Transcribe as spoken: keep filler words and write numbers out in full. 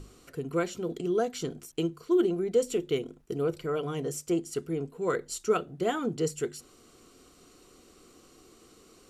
congressional elections, including redistricting. The North Carolina State Supreme Court struck down districts